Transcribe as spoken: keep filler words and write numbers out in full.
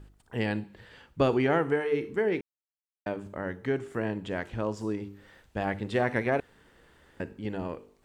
And but we are very, very have our good friend Jack Helsley back. And Jack, I got, you know,